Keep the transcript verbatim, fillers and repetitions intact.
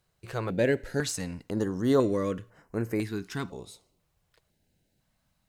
become a better person in the real world when faced with troubles.